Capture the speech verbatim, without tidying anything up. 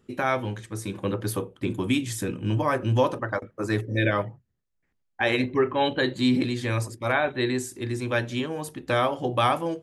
aceitavam que, tipo assim, quando a pessoa tem Covid, você não volta, não volta pra casa pra fazer funeral. Aí ele, por conta de religião, essas paradas, eles, eles invadiam o hospital, roubavam